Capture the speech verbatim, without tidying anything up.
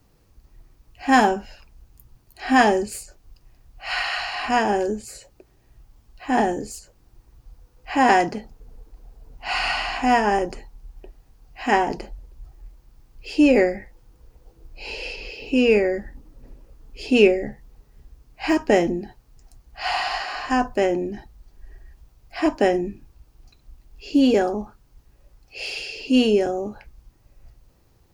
have, has, has, has, had, had, had, here, here, here, happen, happen, happen, heal, heal,